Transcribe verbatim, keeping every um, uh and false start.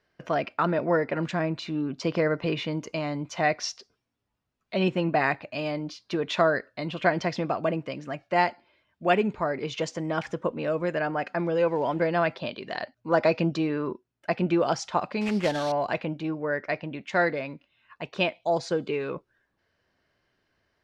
like I'm at work and I'm trying to take care of a patient and text anything back and do a chart, and she'll try and text me about wedding things. Like that wedding part is just enough to put me over that I'm like, I'm really overwhelmed right now. I can't do that. Like I can do, I can do us talking in general. I can do work. I can do charting. I can't also do